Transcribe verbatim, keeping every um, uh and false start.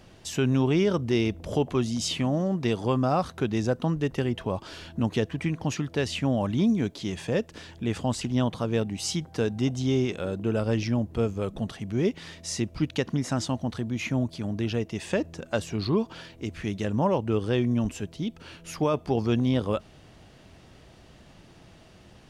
se nourrir des propositions, des remarques, des attentes des territoires. Donc il y a toute une consultation en ligne qui est faite. Les Franciliens, au travers du site dédié de la région, peuvent contribuer. C'est plus de quatre mille cinq cents contributions qui ont déjà été faites à ce jour. Et puis également lors de réunions de ce type, soit pour venir